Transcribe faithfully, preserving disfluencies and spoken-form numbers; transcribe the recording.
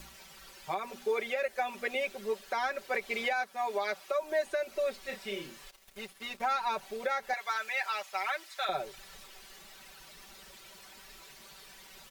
हम कोरियर कंपनीक भुगतान प्रक्रिया सँ वास्तव में संतुष्ट छी। ई सीधा आ पूरा करबा में आसान छल।